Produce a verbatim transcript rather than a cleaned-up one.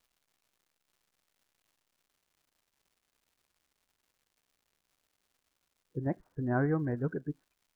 The next scenario may look a bit